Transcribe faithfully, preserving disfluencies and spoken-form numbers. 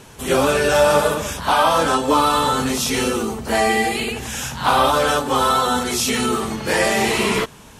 Your love, all I want is you, babe. All I want is you, babe.